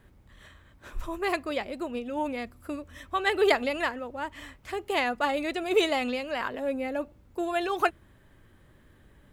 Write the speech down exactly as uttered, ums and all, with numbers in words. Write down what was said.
พ่อแม่กูอยากให้กูมีลูกไงคือพ่อแม่กูอยากเลี้ยงหลานบอกว่าถ้าแก่ไปก็จะไม่มีแรงเลี้ยงหลานแล้วอย่างเงี้ยแล้วกูเป็นลูกคน